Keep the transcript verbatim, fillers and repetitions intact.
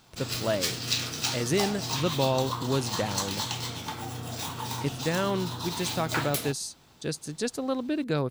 the play, as in the ball was down. It's down. We just talked about this just, just a little bit ago.